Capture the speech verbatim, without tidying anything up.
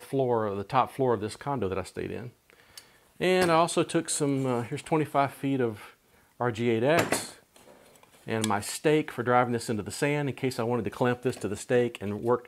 floor, the top floor of this condo that I stayed in. And I also took some, uh, here's twenty-five feet of R G eight X and my stake for driving this into the sand in case I wanted to clamp this to the stake and work